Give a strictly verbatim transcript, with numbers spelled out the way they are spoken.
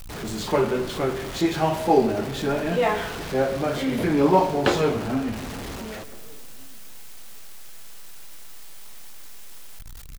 Because there's quite a bit, it's quite, see it's half full now, do you see that, yeah? Yeah. Yeah, I'm actually feeling a lot more sober now, aren't you?